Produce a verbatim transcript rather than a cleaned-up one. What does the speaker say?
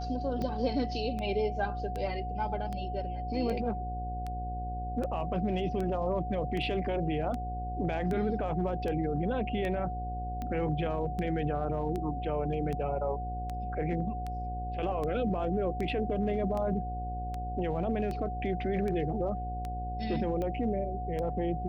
उसमें तो उलझा लेना चाहिए मेरे हिसाब से, तो यार इतना बड़ा नहीं करना नहीं चाहिए। मतलब आपस में नहीं सुलझा होगा, उसने ऑफिशियल कर दिया, बैकडोर में तो काफी बात चली होगी ना कि है ना रुक जाओ नहीं मैं जा रहा हूँ, रुक जाओ नहीं मैं जा रहा हूँ करके चला होगा ना। बाद में ऑफिशियल करने के बाद ये हुआ ना, मैंने उसका ट्वीट भी देखा था, तो उसने बोला कि मैं मेरा कोई